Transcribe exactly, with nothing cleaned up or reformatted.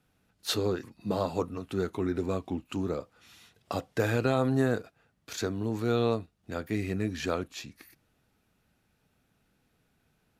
co má hodnotu jako lidová kultura. A tehdy mě přemluvil nějaký Hynek Žalčík.